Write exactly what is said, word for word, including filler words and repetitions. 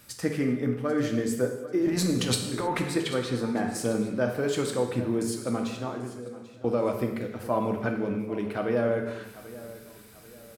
ticking implosion is that it isn't just the goalkeeper situation is a mess. Um, their first choice goalkeeper was a Manchester United, although I think a far more dependable one, Willy Caballero.